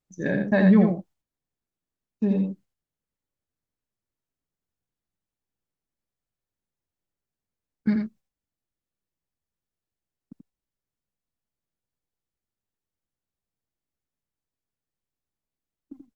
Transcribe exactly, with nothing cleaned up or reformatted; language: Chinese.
在在用。对，嗯